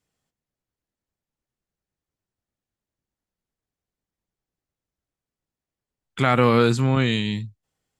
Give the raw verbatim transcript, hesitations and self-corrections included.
Claro, es muy,